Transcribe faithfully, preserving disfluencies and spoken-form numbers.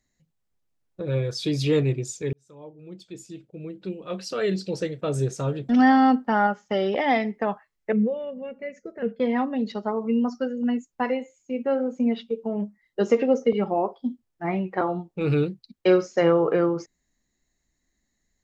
é, sui generis. Eles são algo muito específico, muito, algo que só eles conseguem fazer, sabe? Ah, tá, sei. É, então, eu vou, vou até escutando, porque realmente eu tava ouvindo umas coisas mais parecidas, assim, acho que com. Eu sempre gostei de rock, né? Então, Uhum. eu sei, eu, eu